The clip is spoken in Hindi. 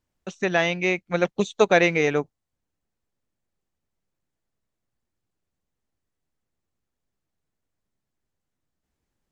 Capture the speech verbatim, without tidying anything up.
उससे लाएंगे, मतलब कुछ तो करेंगे ये लोग।